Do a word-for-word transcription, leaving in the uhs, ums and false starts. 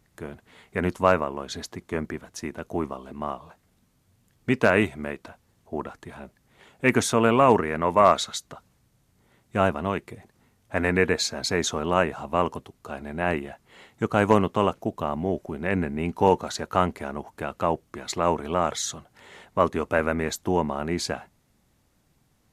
sähköön ja nyt vaivalloisesti kömpivät siitä kuivalle maalle. Mitä ihmeitä, huudahti hän. Eikö se ole Laurieno Vaasasta? Ja aivan oikein. Hänen edessään seisoi laiha valkotukkainen äijä, joka ei voinut olla kukaan muu kuin ennen niin kookas ja kankeanuhkea kauppias Lauri Larsson, valtiopäivämies Tuomaan isä.